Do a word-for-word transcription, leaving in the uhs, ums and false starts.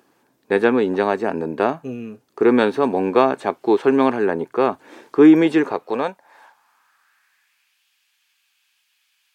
내 잘못 인정하지 않는다. 음. 그러면서 뭔가 자꾸 설명을 하려니까 그 이미지를 갖고는